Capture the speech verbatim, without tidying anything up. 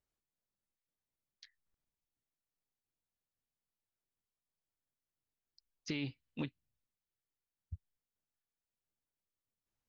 Sí, muy,